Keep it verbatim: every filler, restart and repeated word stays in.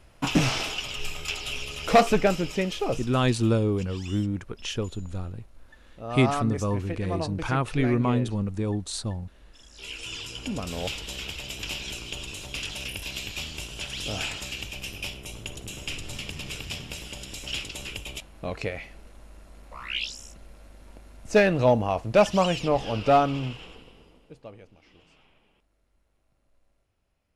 Kostet ganze zehn Schuss. It lies low in a rude but sheltered valley, ah, hid from the vulgar gaze, and powerfully reminds one of the old song. Immer noch. Okay. Zellenraumhafen, das mache ich noch und dann ist, glaube ich, erstmal Schluss.